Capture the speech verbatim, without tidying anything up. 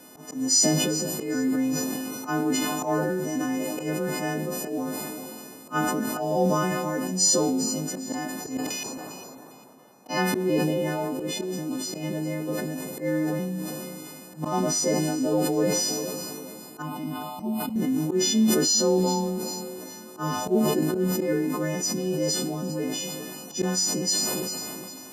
The centers of your brain are working harder than I have ever had before. I put all my heart and soul into that today. After we made our wishes and were standing there looking at the fairy ring, Mama said in a low voice, I've been hoping and wishing for so long. I hope the good fairy grants me this one wish, just this wish.